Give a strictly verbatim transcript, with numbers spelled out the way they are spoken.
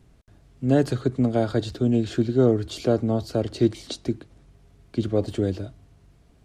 Найз охид нь гайхаж түүнийг шүлгээ урьдчилаад нууцаар чэжилждэг гэж бодож байлаа.